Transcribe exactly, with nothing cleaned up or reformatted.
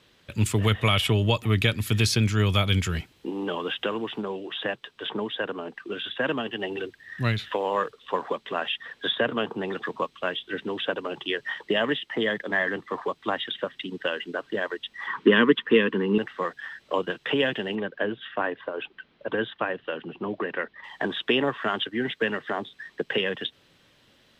getting for whiplash or what they were getting for this injury or that injury? No, there still was no set. There's no set amount. There's a set amount in England right. for for whiplash. There's a set amount in England for whiplash. There's no set amount here. The average payout in Ireland for whiplash is fifteen thousand. That's the average. The average payout in England for, or the payout in England is five thousand. It is five thousand. It's no greater. In Spain or France, if you're in Spain or France, the payout is